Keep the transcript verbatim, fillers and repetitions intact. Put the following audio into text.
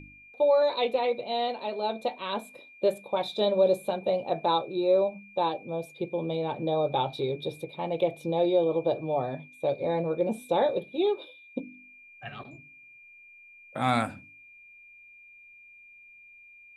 Before I dive in, I love to ask this question: what is something about you that most people may not know about you, just to kind of get to know you a little bit more? So Aaron, we're going to start with you. I know. Uh,